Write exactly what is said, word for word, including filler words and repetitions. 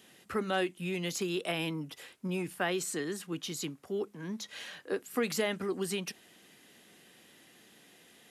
promote unity and new faces, which is important. Uh, for example, it was interesting.